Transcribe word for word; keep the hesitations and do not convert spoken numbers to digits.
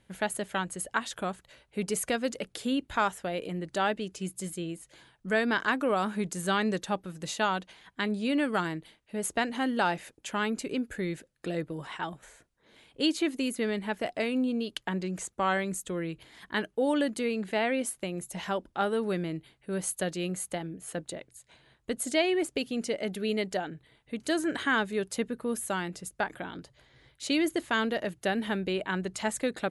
Professor Francis Ashcroft, who discovered a key pathway in the diabetes disease, Roma Agrawal, who designed the top of the shard, and Una Ryan, who has spent her life trying to improve global health. Each of these women have their own unique and inspiring story, and all are doing various things to help other women who are studying STEM subjects. But today we're speaking to Edwina Dunn, who doesn't have your typical scientist background. She was the founder of dunnhumby and the Tesco Club